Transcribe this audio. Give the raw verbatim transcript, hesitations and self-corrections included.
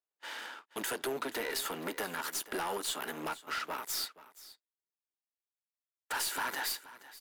und verdunkelte es von Mitternachtsblau zu einem matten Schwarz. Was war das?